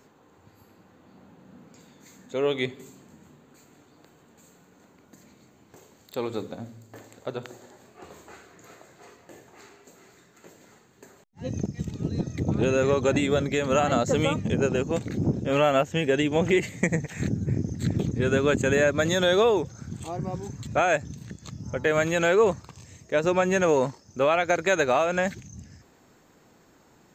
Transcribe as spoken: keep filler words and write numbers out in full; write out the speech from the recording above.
चलो की चलो चलते हैं, आजा। ये देखो गरीबन के इमरान हाशमी, इधर देखो इमरान हाशमी गरीबों की। ये देखो चले यार मंजन होएगो और बाबू का है फटे मंजन होएगो, कैसो मंजन है वो, दोबारा करके दिखाओ इन्हें।